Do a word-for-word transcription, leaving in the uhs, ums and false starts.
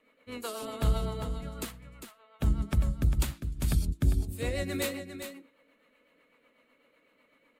Fenomen